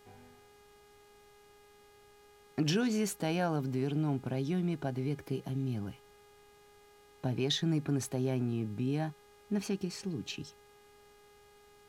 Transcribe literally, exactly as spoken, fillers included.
Джози стояла в дверном проеме под веткой омелы, повешенной по настоянию Биа на всякий случай.